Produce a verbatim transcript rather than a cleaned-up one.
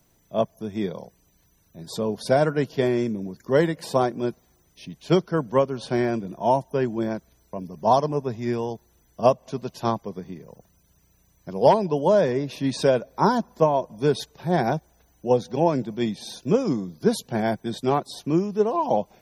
up the hill. And so Saturday came, and with great excitement, she took her brother's hand, and off they went from the bottom of the hill up to the top of the hill. And along the way, she said, I thought this path was going to be smooth. This path is not smooth at all.